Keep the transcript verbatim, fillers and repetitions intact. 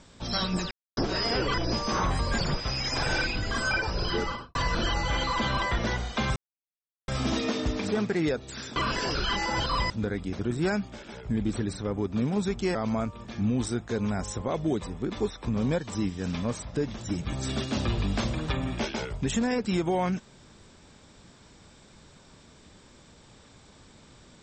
Всем привет, дорогие друзья, любители свободной музыки. Программа «Музыка на свободе», выпуск номер девяносто девять. Начинает его